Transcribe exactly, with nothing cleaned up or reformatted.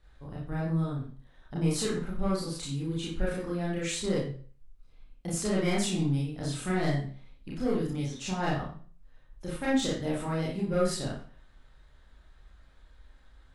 At Bragelonne, I made certain proposals to you which you perfectly understood. Instead of answering me as a friend, you played with me as a child. The friendship, therefore, that you boast of